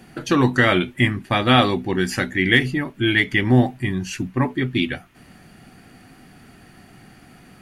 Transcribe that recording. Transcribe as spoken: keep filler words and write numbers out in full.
El muchacho local, enfadado por el sacrilegio, le quemó en su propia pira.